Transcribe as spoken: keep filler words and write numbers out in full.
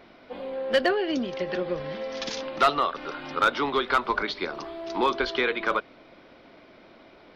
Da dove venite, Drogone? Dal nord. Raggiungo il campo cristiano. Molte schiere di cavalieri.